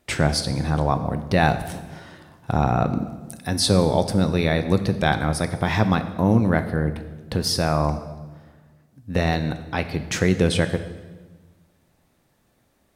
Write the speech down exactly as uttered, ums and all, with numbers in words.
interesting and had a lot more depth. Um, and so ultimately I looked at that and I was like, if I have my own record to sell, then I could trade those records